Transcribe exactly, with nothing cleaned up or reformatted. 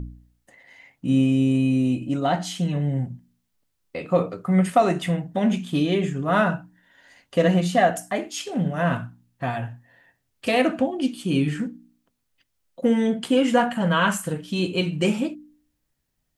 E, e lá tinha um. é, co- Como eu te falei, tinha um pão de queijo lá que era recheado. Aí tinha um lá, cara, que era o pão de queijo com queijo da canastra que ele derretia.